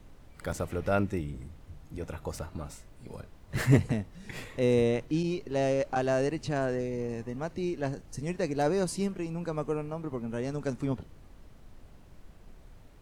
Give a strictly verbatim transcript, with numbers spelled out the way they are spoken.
casa flotante y, y otras cosas más igual. eh, y la, a la derecha de, de Mati, la señorita que la veo siempre y nunca me acuerdo el nombre porque en realidad nunca fuimos